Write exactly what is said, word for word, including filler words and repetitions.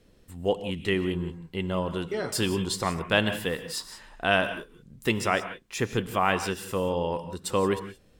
what you're doing in order yeah. to understand the benefits. Uh, things like TripAdvisor for the tourist